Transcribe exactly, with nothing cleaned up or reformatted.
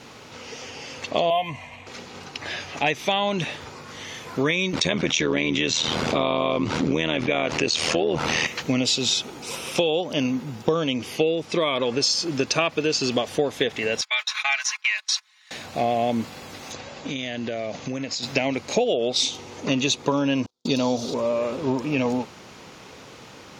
Um, I found rain temperature ranges um, when I've got this full, when this is full and burning full throttle. This, the top of this is about four fifty. That's about as hot as it gets. Um, and uh, when it's down to coals and just burning, you know, uh, you know,